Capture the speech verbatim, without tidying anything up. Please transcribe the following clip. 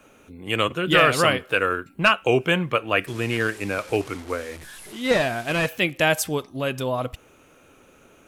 You know, there, there yeah, are some right. that are not open, but like linear in an open way. Yeah, and I think that's what led to a lot of people